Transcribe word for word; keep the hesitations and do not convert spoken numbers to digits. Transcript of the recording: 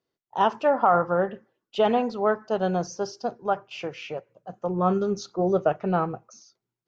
After Harvard, Jennings worked at an assistant lectureship at the London School of Economics.